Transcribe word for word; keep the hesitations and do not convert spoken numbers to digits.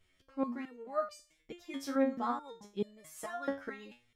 program works, the kids are involved in the salad creation